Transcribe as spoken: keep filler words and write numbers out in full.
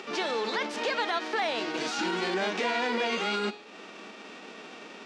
Do let's give it a fling. This union again, mating.